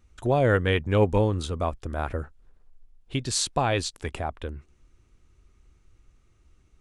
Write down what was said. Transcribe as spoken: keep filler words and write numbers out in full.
Squire made no bones about the matter. He despised the captain.